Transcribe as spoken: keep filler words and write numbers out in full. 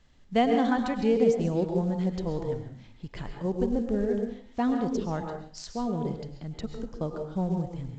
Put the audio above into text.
Then the hunter did as the old woman had told him. He cut open the bird, found its heart, swallowed it, and took the cloak home with him.